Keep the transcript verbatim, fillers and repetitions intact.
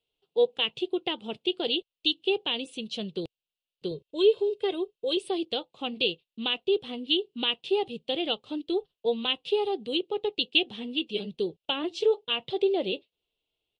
ଓ କାଠିକୁଟା ଭର୍ତ୍ତି କରି ଟିକେ ପାଣି ସିଞ୍ଚନ୍ତୁ। ଉଇ ହୁଙ୍କାରୁ ଉଇ ସହିତ ଖଣ୍ଡେ ମାଟି ଭାଙ୍ଗି ମାଠିଆ ଭିତରେ ରଖନ୍ତୁ ଓ ମାଠିଆର ଦୁଇ ପଟ ଟିକେ ଭାଙ୍ଗି ଦିଅନ୍ତୁ। ପାଞ୍ଚରୁ ଆଠ ଦିନରେ